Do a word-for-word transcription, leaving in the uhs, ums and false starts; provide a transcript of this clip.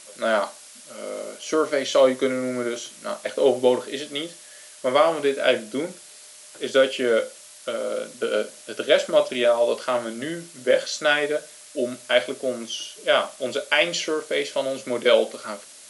nou ja, uh, surveys zou je kunnen noemen dus. Nou, echt overbodig is het niet. Maar waarom we dit eigenlijk doen, is dat je uh, de, het restmateriaal, dat gaan we nu wegsnijden om eigenlijk ons, ja, onze eindsurveys van ons model te gaan